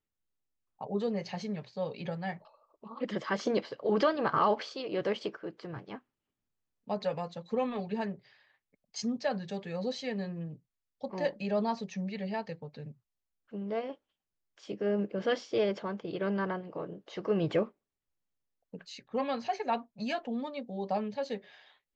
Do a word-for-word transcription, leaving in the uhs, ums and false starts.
아, 오전에 자신이 없어, 일어날. 나 자신이 없어. 오전이면 아홉 시, 여덟 시 그쯤 아니야? 맞아, 맞아. 그러면 우리 한, 진짜 늦어도 여섯 시에는 호텔 어. 일어나서 준비를 해야 되거든. 근데 지금 여섯 시에 저한테 일어나라는 건 죽음이죠. 그렇지. 그러면 사실 나 이하 동문이고, 난 사실